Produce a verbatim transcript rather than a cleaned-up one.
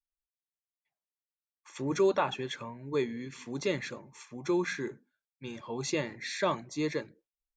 福州大学城位于福建省福州市闽侯县上街镇。